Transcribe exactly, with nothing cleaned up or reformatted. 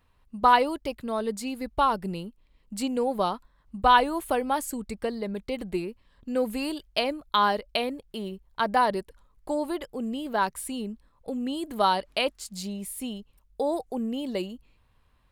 biotechnology ਵਿਭਾਗ ਨੇ Gennova biopharmaceutical limited ਦੇ novel M R N A ਅਧਾਰਿਤ ਕੋਵਿਡ ਉੱਨੀ ਵੈਕਸੀਨ ਉਮੀਦਵਾਰ ਐੱਚ ਜੀ ਸੀ ਓ ਉੱਨੀ ਲਈ